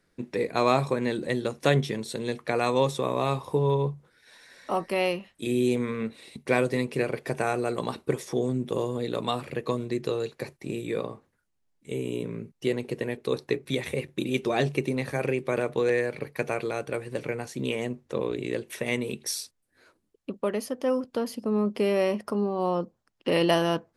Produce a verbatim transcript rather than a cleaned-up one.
Te- abajo en el, en los dungeons, en el calabozo abajo. Ok. Y mm, claro, tienen que ir a rescatarla lo más profundo y lo más recóndito del castillo. Y mm, tienen que tener todo este viaje espiritual que tiene Harry para poder rescatarla a través del Renacimiento y del Fénix. Y por eso te gustó, así como que es como eh, la